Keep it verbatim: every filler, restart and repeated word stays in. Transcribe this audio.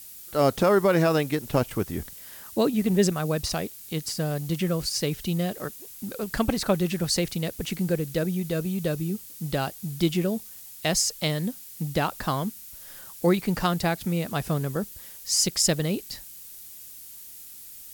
Uh, tell everybody how they can get in touch with you. Well, you can visit my website. It's uh, Digital Safety Net, or the company's called Digital Safety Net, but you can go to w w w dot digital s n dot com, or you can contact me at my phone number, six seven eight